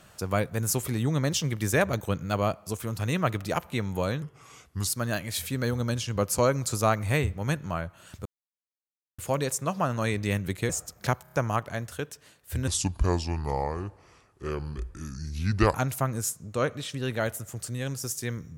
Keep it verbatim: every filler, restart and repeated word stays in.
Weil wenn es so viele junge Menschen gibt, die selber gründen, aber so viele Unternehmer gibt, die abgeben wollen, müsste man ja eigentlich viel mehr junge Menschen überzeugen, zu sagen, hey, Moment mal, bevor du jetzt nochmal eine neue Idee entwickelst, klappt der Markteintritt, findest du Personal, ähm, jeder Anfang ist deutlich schwieriger als ein funktionierendes System.